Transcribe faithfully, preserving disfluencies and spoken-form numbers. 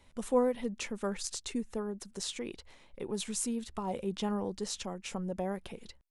Before it had traversed two-thirds of the street, it was received by a general discharge from the barricade.